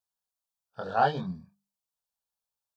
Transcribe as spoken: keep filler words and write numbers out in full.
rein.